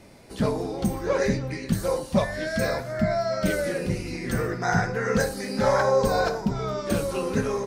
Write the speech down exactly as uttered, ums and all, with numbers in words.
Told lately to go fuck yourself. If you need a reminder, let me know.